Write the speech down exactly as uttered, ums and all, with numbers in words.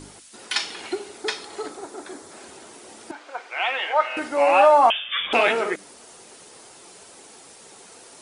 What could go wrong?